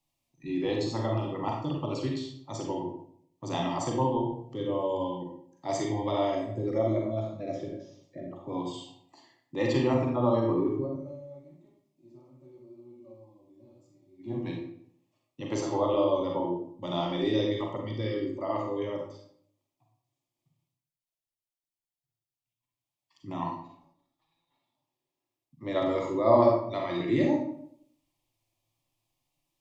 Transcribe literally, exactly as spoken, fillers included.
Y de hecho sacaron el remaster para la Switch hace poco. O sea, no hace poco, pero así como para integrar las nuevas generaciones en los juegos. De hecho, yo antes no lo había podido jugar y solamente había podido ver los videos así, gameplay. Y empecé a jugarlo de a poco. Bueno, a medida que nos permite el trabajo, obviamente. No. Mira, lo he jugado la mayoría.